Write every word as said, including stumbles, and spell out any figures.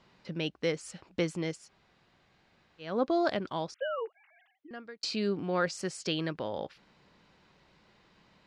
to make this business scalable and also number two, more sustainable.